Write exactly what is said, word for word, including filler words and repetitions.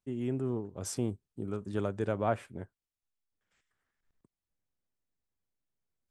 e indo assim, de ladeira abaixo, né?